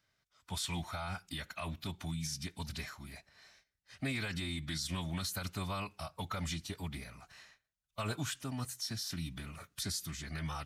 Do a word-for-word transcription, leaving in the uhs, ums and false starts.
Poslouchá, jak auto po jízdě oddechuje. Nejraději by znovu nastartoval a okamžitě odjel. Ale už to matce slíbil, přestože nemá